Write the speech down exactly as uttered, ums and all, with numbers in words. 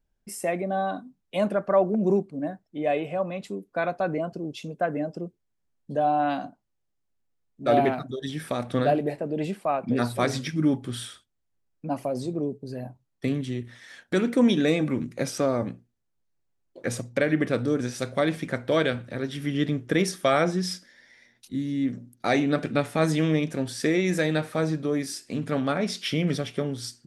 e segue na... entra para algum grupo, né? E aí realmente o cara tá dentro, o time tá dentro da... Da, da Libertadores de fato, né? Da Libertadores de fato. Na fase aí. de grupos. Na fase de grupos, é. Entendi. Pelo que eu me lembro, essa, essa pré-Libertadores, essa qualificatória, ela é dividida em três fases. E aí na, na fase um entram seis, aí na fase dois entram mais times, acho que é uns